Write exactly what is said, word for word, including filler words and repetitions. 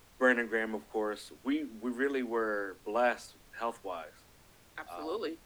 Brandon Graham, of course. We we really were blessed health-wise. Absolutely. Um,